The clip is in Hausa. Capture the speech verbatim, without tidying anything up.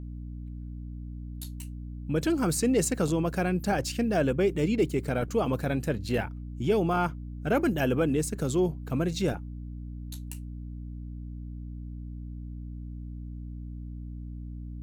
Mutum hamsin ne suka zo makaranta a cikin ɗalibai ɗari da ke karatu a makarantar jiya. Yau ma rabin ɗaliban ne suka zo kamar jiya.